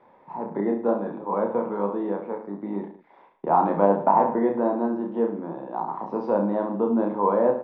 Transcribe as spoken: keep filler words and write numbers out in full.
بحب جدا الهوايات الرياضية بشكل كبير. يعني بقت بحب جدا ان انزل جيم، يعني حاسسها ان هي من ضمن الهوايات